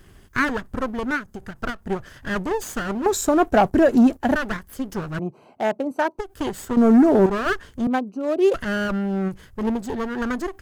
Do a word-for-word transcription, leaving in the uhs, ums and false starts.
alla problematica proprio eh, del sonno sono proprio i ragazzi giovani. Eh, pensate che sono loro i maggiori, um, la, maggior, la maggiore